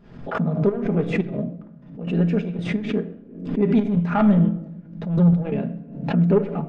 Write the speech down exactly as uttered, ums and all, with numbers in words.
可能都是会趋同。我觉得这是一个趋势，因为毕竟他们同宗同源，他们都是啊。